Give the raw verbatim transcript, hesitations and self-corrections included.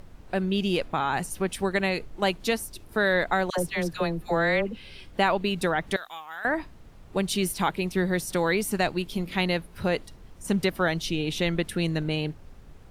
immediate boss, which we're gonna like just for our listeners going forward, that will be Director R when she's talking through her story, so that we can kind of put some differentiation between the main